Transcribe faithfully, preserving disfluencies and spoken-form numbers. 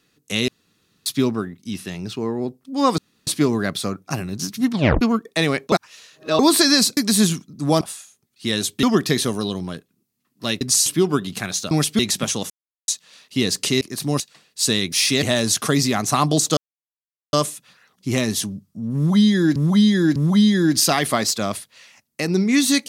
a Spielberg-y things where we'll, we'll have a Spielberg episode. I don't know. Does people Spielberg? Anyway, I will say this. I think this is one he has. Spielberg takes over a little bit. Like, it's Spielberg-y kind of stuff. More big special effects. He has kid. It's more, say, shit. He has crazy ensemble stuff. He has weird, weird, weird sci-fi stuff. And the music